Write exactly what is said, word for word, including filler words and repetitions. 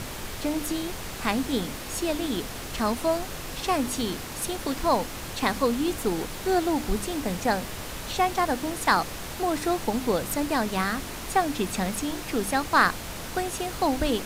征肌、痰饮、泄痢、潮风、疝气、心腹痛、产后瘀阻、恶露不尽等症。山楂的功效：没收红果酸掉牙，降脂强心，助消化，荤腥厚味，